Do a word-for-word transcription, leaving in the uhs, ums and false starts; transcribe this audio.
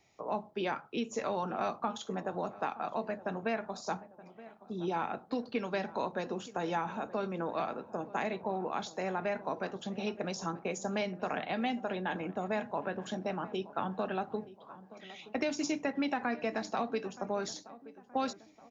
oppia. Itse olen kaksikymmentä vuotta opettanut verkossa ja tutkinut verkko-opetusta ja toiminut tuota, eri kouluasteilla verkko-opetuksen kehittämishankkeissa mentorina, niin tuo verkko-opetuksen tematiikka on todella tuttu. Ja tietysti sitten, että mitä kaikkea tästä opitusta voisi vois